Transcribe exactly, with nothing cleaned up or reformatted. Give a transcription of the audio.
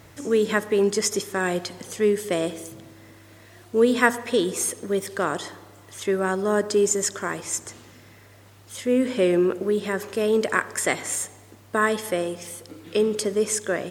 we have been justified through faith, we have peace with God through our Lord Jesus Christ, through whom we have gained access by faith into this grace